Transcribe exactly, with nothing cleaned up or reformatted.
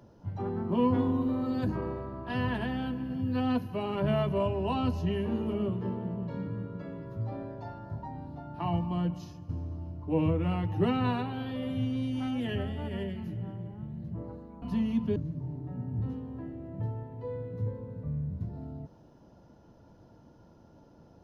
Oh, and if I ever lost you, how much would I cry deep in?